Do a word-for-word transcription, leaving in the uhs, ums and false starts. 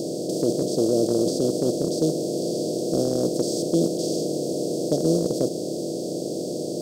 frequency rather than receive frequency. Uh, the speak button, if I